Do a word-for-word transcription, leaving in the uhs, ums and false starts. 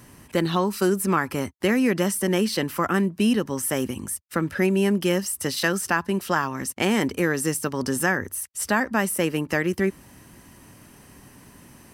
Then Whole Foods Market. They're your destination for unbeatable savings. From premium gifts to show-stopping flowers and irresistible desserts. Start by saving thirty-three